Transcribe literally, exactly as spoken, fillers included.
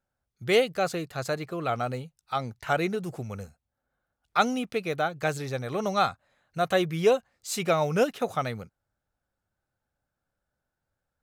बे गासै थासारिखौ लानानै आं थारैनो दुखु मोनो। आंनि पेकेटआ गाज्रि जानायल' नङा, नाथाय बेयो सिगाङावनो खेवखानायमोन!